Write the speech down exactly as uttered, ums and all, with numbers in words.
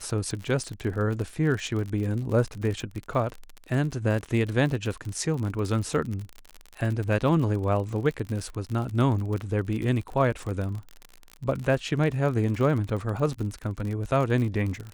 so suggested to her the fear she would be in lest they should be caught, and that the advantage of concealment was uncertain, and that only while the wickedness was not known would there be any quiet for them, but that she might have the enjoyment of her husband's company without any danger.